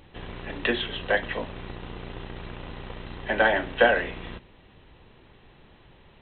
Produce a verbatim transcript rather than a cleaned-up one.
and disrespectful. And I am very